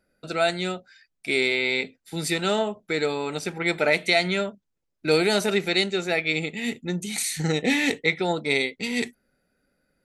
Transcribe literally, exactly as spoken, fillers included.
otro año que funcionó, pero no sé por qué para este año lo volvieron a hacer diferente, o sea que no entiendo. Es como que